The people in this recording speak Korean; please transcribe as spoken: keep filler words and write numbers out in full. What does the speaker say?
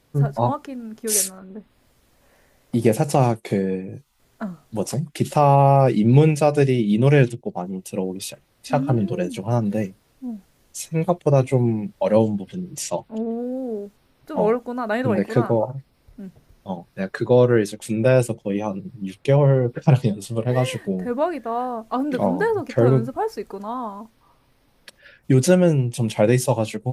자, 아, 정확히는 기억이 안 나는데. 이게 살짝 그, 어. 뭐지? 기타 입문자들이 이 노래를 듣고 많이 들어오기 시작, 시작하는 노래 음. 중 하나인데, 어. 생각보다 좀 어려운 부분이 있어. 오. 좀 어, 어렵구나. 난이도가 근데 있구나. 그거, 응. 어, 내가 그거를 이제 군대에서 거의 한 육 개월가량 연습을 해가지고, 대박이다. 아, 근데 어, 군대에서 기타 결국 연습할 수 있구나. 요즘은 좀 잘 돼 있어가지고,